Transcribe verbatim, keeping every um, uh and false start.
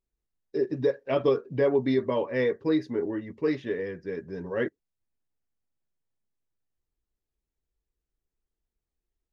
That, I thought that would be about ad placement, where you place your ads at then, right?